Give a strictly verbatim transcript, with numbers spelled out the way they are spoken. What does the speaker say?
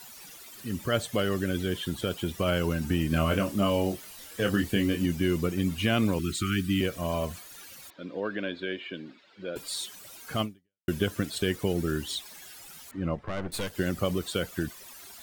impressed by organizations such as BioNB. Now, I don't know everything that you do, but in general, this idea of an organization that's come together, different stakeholders, you know, private sector and public sector,